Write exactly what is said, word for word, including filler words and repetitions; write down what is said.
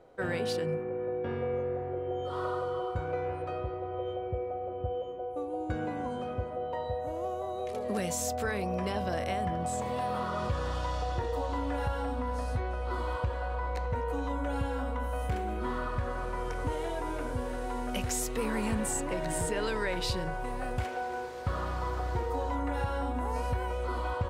Inspiration. Where spring never ends. Experience exhilaration.